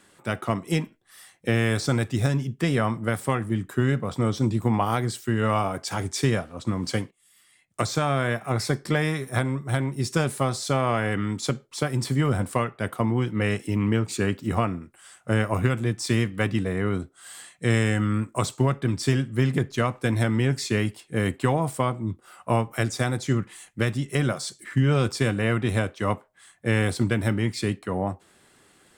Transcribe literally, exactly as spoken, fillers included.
der kom ind, øh, sådan at de havde en idé om, hvad folk ville købe og sådan noget, sådan de kunne markedsføre og targetere og sådan nogle ting. Og så, og så Clay, han, han, i stedet for, så, øhm, så, så interviewede han folk, der kom ud med en milkshake i hånden, øh, og hørte lidt til, hvad de lavede. Øhm, og spurgte dem til, hvilket job den her milkshake øh, gjorde for dem, og alternativt, hvad de ellers hyrede til at lave det her job, øh, som den her milkshake gjorde.